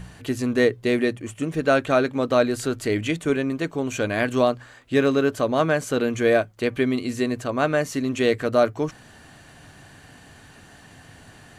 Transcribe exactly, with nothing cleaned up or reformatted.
Merkezinde Devlet Üstün Fedakarlık Madalyası tevcih töreninde konuşan Erdoğan, yaraları tamamen sarıncaya, depremin izlerini tamamen silinceye kadar koş